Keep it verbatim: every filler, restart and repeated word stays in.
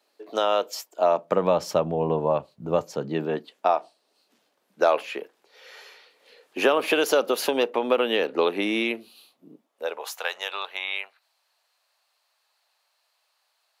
pätnásť a prvá Samuelova dvadsaťdeväť a ďalšie. Žalm šedesťaosem je pomerne dlhý, nebo stredne dlhý.